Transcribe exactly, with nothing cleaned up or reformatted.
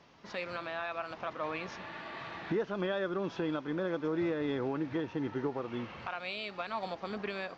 conseguir una medalla para nuestra provincia. Y esa medalla de bronce en la primera categoría, eh, ¿qué significó para ti? Para mí, bueno, como fue mi primer,